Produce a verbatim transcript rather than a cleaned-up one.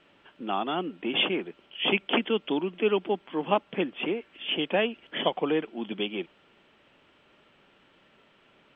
নানান দেশের শিক্ষিত তরুণদের ওপর প্রভাব ফেলছে, সেটাই সকলের উদ্বেগের।